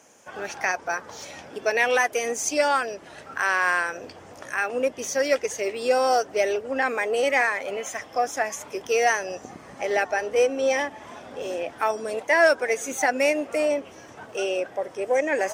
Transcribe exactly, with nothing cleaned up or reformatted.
no escapa. Y poner la atención a, a un episodio que se vio de alguna manera en esas cosas que quedan en la pandemia, eh, aumentado precisamente eh, porque, bueno, la